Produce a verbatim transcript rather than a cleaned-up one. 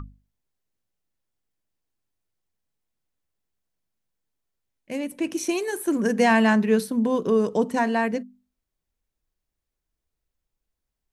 Evet, peki şeyi nasıl değerlendiriyorsun bu e, otellerde?